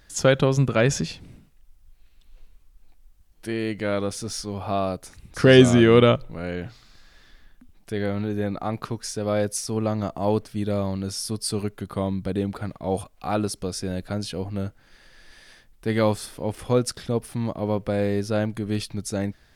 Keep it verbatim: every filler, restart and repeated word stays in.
zwanzig dreißig? Digga, das ist so hart. Crazy, sagen, oder? Weil, Digga, wenn du den anguckst, der war jetzt so lange out wieder und ist so zurückgekommen. Bei dem kann auch alles passieren. Er kann sich auch eine, Digga, auf, auf Holz klopfen, aber bei seinem Gewicht mit seinen